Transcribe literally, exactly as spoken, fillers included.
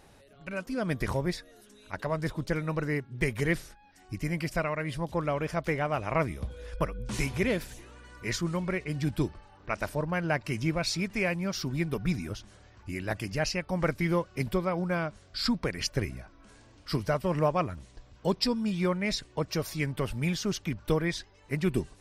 relativamente jóvenes, acaban de escuchar el nombre de De Greff y tienen que estar ahora mismo con la oreja pegada a la radio. Bueno, De Greff es un nombre en YouTube, plataforma en la que lleva siete años subiendo vídeos y en la que ya se ha convertido en toda una superestrella. Sus datos lo avalan. ocho millones ochocientos mil suscriptores en YouTube.